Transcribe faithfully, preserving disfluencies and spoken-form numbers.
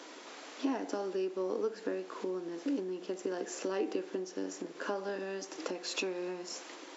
yeah, it's all labeled. It looks very cool in this, and you can see like slight differences in the colors, the textures.